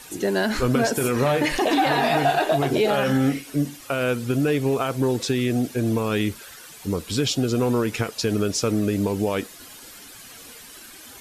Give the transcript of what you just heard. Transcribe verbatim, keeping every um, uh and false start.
dinner. Mess dinner, right? yeah. With, with yeah. Um, uh, the Naval Admiralty in, in my in my position as an honorary captain, and then suddenly my white